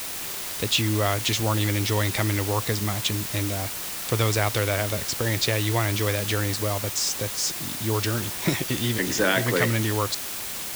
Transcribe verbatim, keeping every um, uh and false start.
that you uh, just weren't even enjoying coming to work as much. And, and uh, for those out there that have that experience, yeah, you want to enjoy that journey as well. That's that's your journey, even, exactly. even coming into your work.